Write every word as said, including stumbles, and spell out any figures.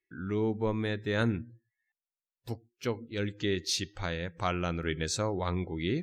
르호보암에 대한 북쪽 열 개의 지파의 반란으로 인해서 왕국이